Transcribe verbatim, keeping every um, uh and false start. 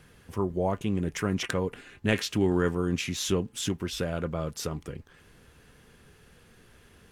Her walking in a trench coat next to a river, and she's so super sad about something.